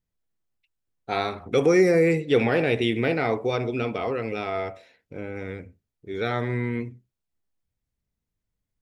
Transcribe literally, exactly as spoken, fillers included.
À, đối với dòng máy này thì máy nào của anh cũng đảm bảo rằng là ờ, RAM